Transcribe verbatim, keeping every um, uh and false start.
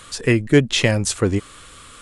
a good chance for the